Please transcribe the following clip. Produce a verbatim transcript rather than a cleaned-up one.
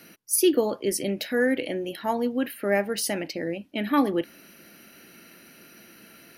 Siegel is interred in the Hollywood Forever Cemetery in Hollywood.